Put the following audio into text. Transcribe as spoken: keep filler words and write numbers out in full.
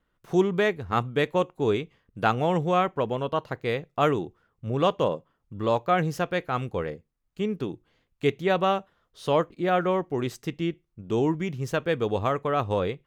Full-back হাফবেকতকৈ ডাঙৰ হোৱাৰ প্ৰৱণতা থাকে আৰু মূলতঃ ব্লকাৰ হিচাপে কাম কৰে, কিন্তু কেতিয়াবা শৰ্টইয়াৰ্ডৰ পৰিস্থিতিত দৌৰবিদ হিচাপে ব্যৱহাৰ কৰা হয়।